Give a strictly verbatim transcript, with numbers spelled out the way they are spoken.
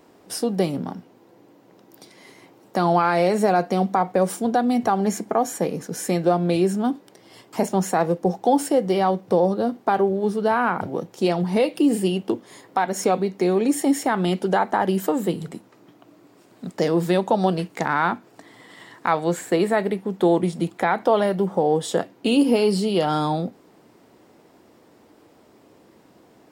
sudema. Então, a AES ela tem um papel fundamental nesse processo, sendo a mesma responsável por conceder a outorga para o uso da água, que é um requisito para se obter o licenciamento da tarifa verde. Então, eu venho comunicar a vocês, agricultores de Catolé do Rocha e região,